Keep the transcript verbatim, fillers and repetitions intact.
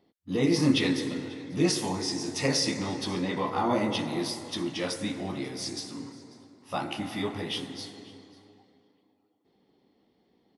Ladies and gentlemen, this voice is a test signal to enable our engineers to adjust the audio system. Thank you for your patience.